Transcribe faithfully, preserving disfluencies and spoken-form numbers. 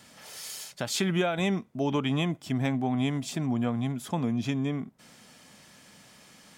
자, 실비아님, 모도리님, 김행복님, 신문영님, 손은신님,